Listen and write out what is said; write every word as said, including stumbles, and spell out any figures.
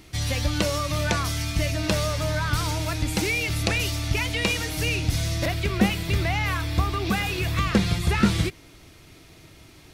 Take a look around, take a look around. What you see is me. Can't you even see that you make me mad for the way you act? Stop.